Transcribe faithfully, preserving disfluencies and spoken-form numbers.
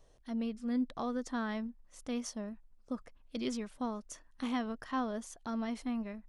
I made lint all the time. Stay, sir. Look, it is your fault. I have a callus on my finger.